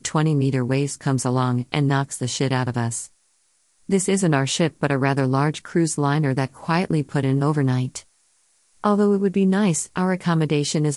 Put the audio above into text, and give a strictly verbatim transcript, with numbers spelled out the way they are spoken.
twenty meter waves comes along and knocks the shit out of us. This isn't our ship but a rather large cruise liner that quietly put in overnight. Although it would be nice, our accommodation is